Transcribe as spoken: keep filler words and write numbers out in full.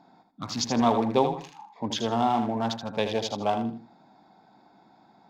El sistema Windows funciona amb una estratègia semblant.